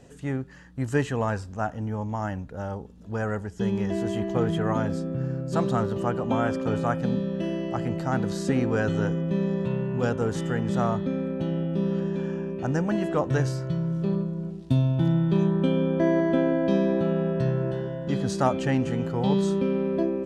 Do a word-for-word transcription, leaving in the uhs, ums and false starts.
If you, you visualize that in your mind, uh, where everything is, as you close your eyes, sometimes if I got my eyes closed, I can, I can kind of see where, the, where those strings are. And then when you've got this, you can start changing chords.